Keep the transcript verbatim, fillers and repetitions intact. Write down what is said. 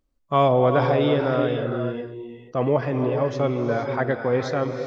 اه، هو ده حقيقي. انا يعني طموح اني اوصل لحاجه كويسه.